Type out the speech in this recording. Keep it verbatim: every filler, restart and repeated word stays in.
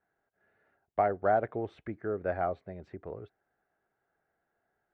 by Radical Speaker of the House Nancy Pelosi.